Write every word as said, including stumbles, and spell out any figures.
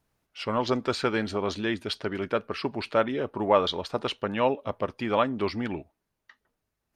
Són els antecedents de les lleis d'estabilitat pressupostària aprovades a l'estat espanyol a partir de l'any dos mil u.